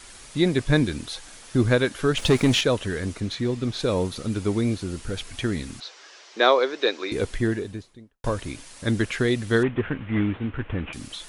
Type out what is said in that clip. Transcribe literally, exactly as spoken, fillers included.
The Independents, who had at first taken shelter and concealed themselves under the wings of the Presbyterians, now evidently appeared a distinct party, and betrayed very different views and pretensions.